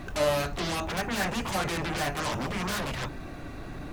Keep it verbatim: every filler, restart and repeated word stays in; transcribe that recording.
ตัวพนักงานที่คอยเดินดูแลตลอดน้องเบลมากเลยครับ